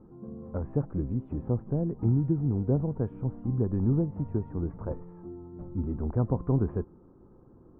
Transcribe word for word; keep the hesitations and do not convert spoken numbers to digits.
Un cercle vicieux s'installe et nous devenons davantage sensibles à de nouvelles situations de stress. Il est donc important de s'atteler